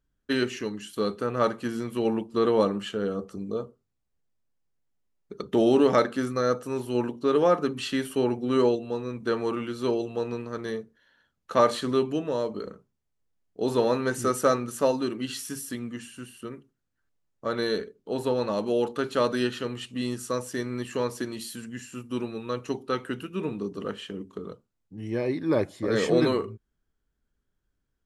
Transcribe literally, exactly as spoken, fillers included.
yaşıyormuş zaten. Herkesin zorlukları varmış hayatında. Ya doğru, herkesin hayatında zorlukları var da bir şeyi sorguluyor olmanın, demoralize olmanın hani karşılığı bu mu abi? O zaman mesela sen de sallıyorum işsizsin, güçsüzsün. Hani o zaman abi orta çağda yaşamış bir insan senin şu an senin işsiz güçsüz durumundan çok daha kötü durumdadır aşağı yukarı. Ya illa ki ya Hani şimdi onu